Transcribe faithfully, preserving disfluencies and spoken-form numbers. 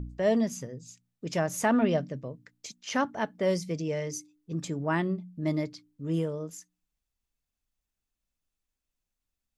bonuses, which are a summary of the book, to chop up those videos into one-minute reels.